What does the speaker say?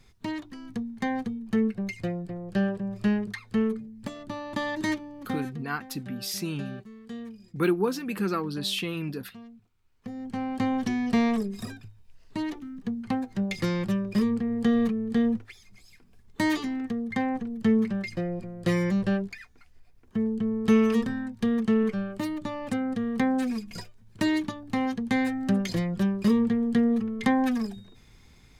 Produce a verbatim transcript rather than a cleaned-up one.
Could not to be seen, but it wasn't because I was ashamed of him.